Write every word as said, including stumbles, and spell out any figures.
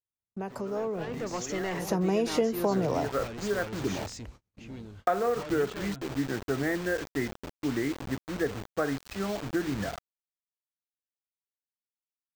Maclaurin summation formula. Plus rapidement. Alors que plus d'une semaine s'est écoulée depuis la disparition de Lina.